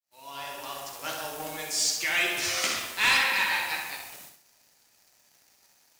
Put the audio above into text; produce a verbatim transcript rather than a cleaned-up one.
I love to let a woman skate.